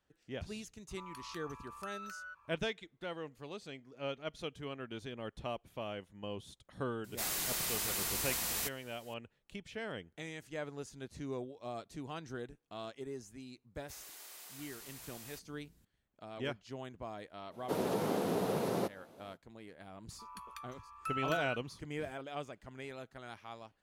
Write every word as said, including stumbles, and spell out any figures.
Yes. Please continue to share with your friends. And thank you to everyone for listening. Uh, episode two hundred is in our top five most heard yeah. episodes ever. So thank you for sharing that one. Keep sharing. And if you haven't listened to uh, two hundred, uh, it is the best year in film history. Uh, yeah. We're joined by uh, Robert uh, Camila Adams. I was, Camila I was Adams. Like, Camila Adams. I was like, Camila, Camila Hala.